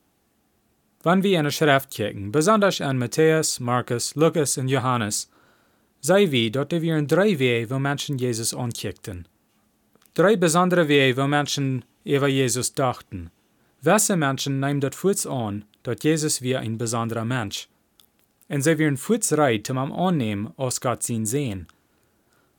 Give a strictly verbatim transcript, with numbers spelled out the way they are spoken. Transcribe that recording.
Wenn wir in der Schrift kicken, besonders an Matthäus, Markus, Lukas und Johannes, sehen wir, dass wir in drei Wege, wo Menschen Jesus ankickten. Drei besondere Wege, wo Menschen über Jesus dachten. Welche Menschen nehmen das Fuß an, dass Jesus wie ein besonderer Mensch. Und sie werden Fuß reit, um am annehmen, aus Gott sein sehen.